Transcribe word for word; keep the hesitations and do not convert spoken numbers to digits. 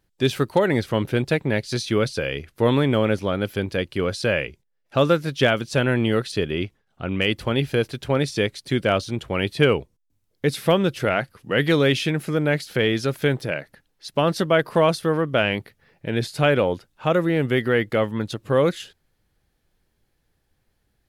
This recording is from FinTech Nexus U S A, formerly known as London FinTech U S A, held at the Javits Center in New York City on May twenty-fifth to twenty-sixth, two thousand twenty-two. It's from the track Regulation for the Next Phase of FinTech, sponsored by Cross River Bank, and is titled How to Reinvigorate Government's Approach